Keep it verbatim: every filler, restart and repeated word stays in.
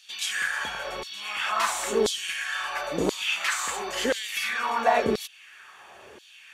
Hustle. Okay. You don't like